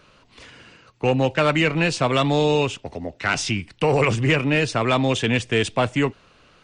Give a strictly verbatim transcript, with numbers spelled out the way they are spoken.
Como cada viernes hablamos, o como casi todos los viernes, hablamos en este espacio